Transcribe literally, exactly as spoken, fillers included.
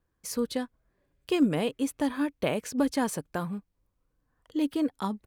سوچا کہ میں اس طرح ٹیکس بچا سکتا ہوں، لیکن اب